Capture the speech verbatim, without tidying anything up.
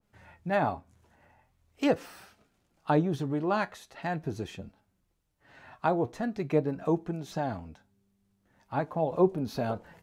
Now, if I use a relaxed hand position, I will tend to get an open sound. I call open sound